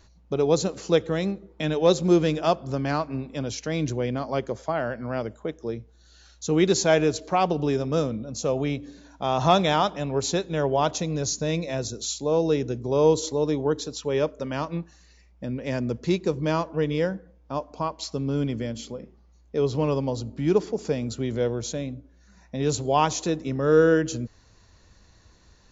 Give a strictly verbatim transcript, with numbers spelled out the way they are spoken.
but it wasn't flickering, and it was moving up the mountain in a strange way, not like a fire, and rather quickly. So we decided it's probably the moon. And so we uh, hung out, and we're sitting there watching this thing as it slowly, the glow slowly works its way up the mountain. And, and the peak of Mount Rainier, out pops the moon eventually. It was one of the most beautiful things we've ever seen. And you just watched it emerge, and